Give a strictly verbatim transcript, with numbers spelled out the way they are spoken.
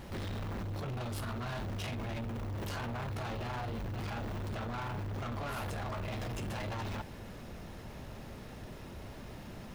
คนเราสามารถแข็งแรงทางร่างกายได้นะครับแต่ว่าเราก็อาจจะอ่อนแอทางจิตใจได้ครับ